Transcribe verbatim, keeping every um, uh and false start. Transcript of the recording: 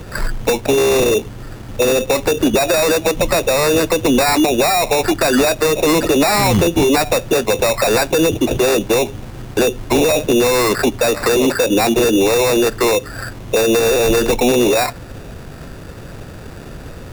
porque eh, por precisar de ahora por tocación que tengamos wow con fiscalía todo solucionado, que tiene una cuestión, porque ojalá que nos suceda. Yo les pido al señor fiscal Freddy Fernández de nuevo en nuestro en, en nuestra comunidad.